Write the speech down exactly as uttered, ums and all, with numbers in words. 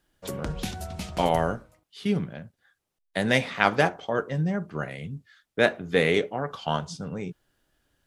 customers are human, and they have that part in their brain that they are constantly